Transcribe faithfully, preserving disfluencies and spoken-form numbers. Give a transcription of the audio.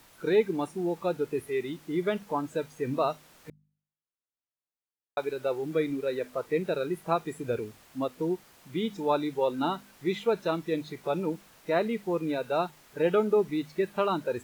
Craig Masuoka ಜೊತೆ ಸೇರಿ event concepts ಎಂಬ ಸಾವಿರದ ಒಂಬೈನೂರ ಎಪ್ಪತ್ತೆಂಟರಲ್ಲಿ ಸ್ಥಾಪಿಸಿದರು ಮತ್ತು ಬೀಚ್ ವಾಲಿಬಾಲ್ನ ವಿಶ್ವ ಚಾಂಪಿಯನ್ಶಿಪ್ ಅನ್ನು ಕ್ಯಾಲಿಫೋರ್ನಿಯಾದ ರೆಡೊಂಡೋ ಬೀಚ್ಗೆ ಸ್ಥಳಾಂತರಿಸಿದರು.